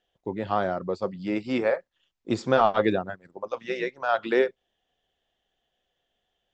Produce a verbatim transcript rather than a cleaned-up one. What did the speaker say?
को कि हाँ यार बस अब ये ही है, इसमें आगे जाना है मेरे को। मतलब यही है कि मैं अगले